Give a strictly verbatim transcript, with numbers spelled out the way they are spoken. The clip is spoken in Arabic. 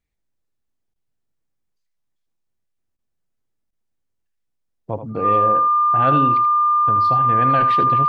طب آه، هل تنصحني بانك ش... انت